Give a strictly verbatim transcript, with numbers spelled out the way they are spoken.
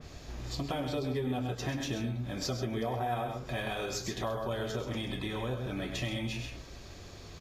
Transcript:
sometimes doesn't get enough attention, and something we all have as guitar players that we need to deal with, and they change